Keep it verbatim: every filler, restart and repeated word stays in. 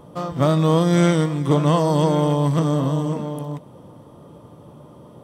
من و این گناهم